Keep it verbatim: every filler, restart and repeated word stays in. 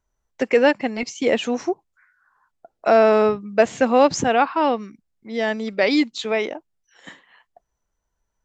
كده كان نفسي اشوفه. أه بس هو بصراحة يعني بعيد شوية.